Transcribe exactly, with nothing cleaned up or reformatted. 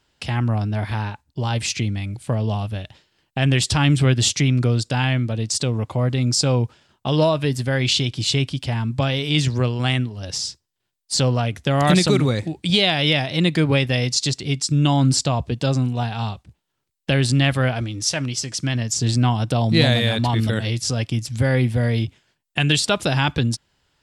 camera on their hat, live streaming for a lot of it. And there's times where the stream goes down, but it's still recording. So a lot of it's very shaky, shaky cam, but it is relentless. So like there are in a some, good way. Yeah, yeah, in a good way that it's just, it's non-stop. It doesn't let up. There's never, I mean, seventy-six minutes, there's not a dull yeah, moment yeah, I'm on them. It's like, it's very, very, and there's stuff that happens.